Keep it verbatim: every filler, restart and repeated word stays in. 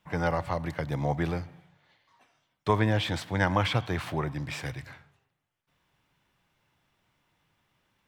când era fabrica de mobilă, tot venea și îmi spunea, mă, așa tăi fură din biserică.